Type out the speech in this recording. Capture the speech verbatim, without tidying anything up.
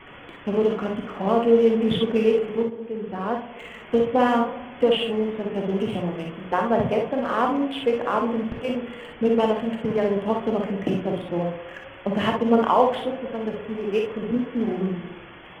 Da wurde gerade die Kordel irgendwie so gelegt, unten den Saß. Das war sehr schön, so ein persönlicher Moment. Und dann war ich gestern Abend, spät Abend im Film, mit meiner fünfzehnjährigen Tochter noch in Petersdorf. Und da hatte man auch sozusagen das Privileg von hinten oben